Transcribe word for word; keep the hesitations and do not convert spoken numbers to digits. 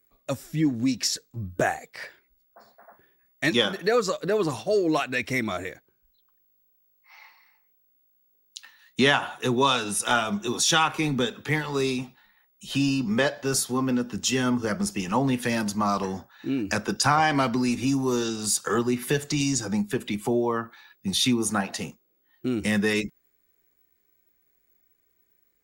a few weeks back. And yeah. there was a, there was a whole lot that came out here. Yeah, it was. Um, it was shocking, but apparently he met this woman at the gym who happens to be an OnlyFans model. Mm. At the time, I believe he was early fifties, I think fifty-four, I think she was nineteen. Mm. And they